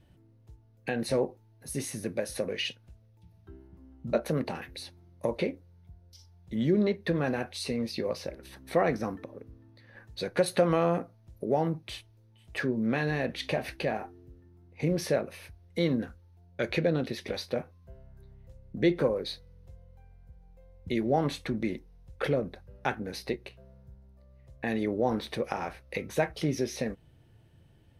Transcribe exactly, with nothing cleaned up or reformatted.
And so this is the best solution. But sometimes, okay, you need to manage things yourself. For example, the customer wants to manage Kafka himself in a Kubernetes cluster because he wants to be cloud agnostic and he wants to have exactly the same